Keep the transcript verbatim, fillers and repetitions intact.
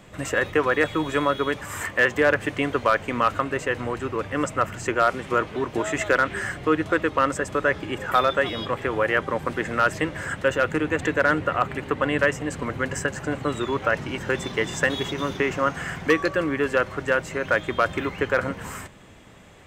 लोग जमा गए S D R F team तो बाकी महकम ते मौजूद और अमस नफर गारन भरपूर कोशिश कर तो ये पे पानस पता कि इथ हालात आई अम ब्रो ब्रो पेश नाजरीन तो अक रिक्वेस्ट कर लिखो पी राय सैनिस कमिटमेंट सेक्शन में जरूर ताकि इथ हादसे क्या सान पेश बे कर वीडियो ज़्यादा खुद ज़्यादा शेयर ताकि बाकी लोग ते कर